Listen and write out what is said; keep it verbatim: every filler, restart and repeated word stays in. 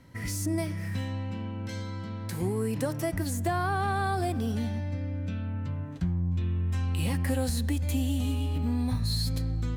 snech, tvůj dotek vzdálený, jak rozbitý most.